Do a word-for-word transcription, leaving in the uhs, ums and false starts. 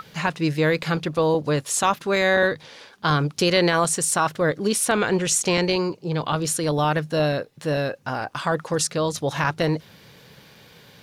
have to be very comfortable with software, um, data analysis software, at least some understanding. You know, obviously a lot of the, the uh, hardcore skills will happen